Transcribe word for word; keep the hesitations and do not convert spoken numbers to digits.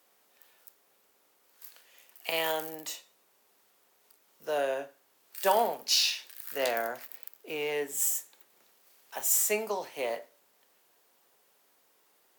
And the donch there is a single hit